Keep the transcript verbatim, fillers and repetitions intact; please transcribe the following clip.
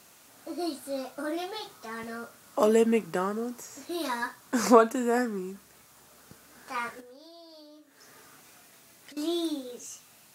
They say only McDonald's. Only McDonald's? Yeah. What does that mean? That means please.